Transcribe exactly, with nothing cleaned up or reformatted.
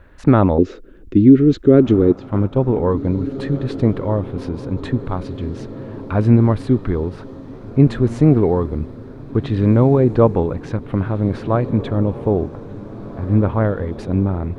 Mammals, the uterus graduates from a double organ with two distinct orifices and two passages, as in the marsupials, into a single organ, which is in no way double except from having a slight internal fold, as in the higher apes and man.